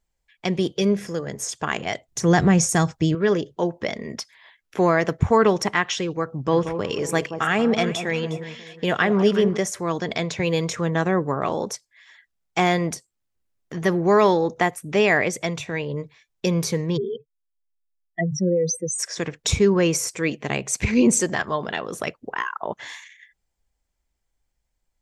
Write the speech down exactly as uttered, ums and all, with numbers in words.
and be influenced by it, to let myself be really opened for the portal to actually work both, both ways. ways. Like, like I'm entering, entering, you know, I'm leaving this world and entering into another world. And the world that's there is entering into me. And so there's this sort of two-way street that I experienced in that moment. I was like, wow.